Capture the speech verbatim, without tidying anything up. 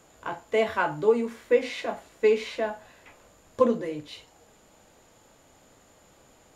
aterrador e o fecha-fecha prudente.